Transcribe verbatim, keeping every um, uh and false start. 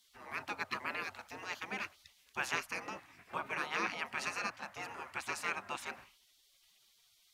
el momento que termine el atletismo dije, mira, pues ya estando, voy para allá y empecé a hacer atletismo, empecé a hacer doscientos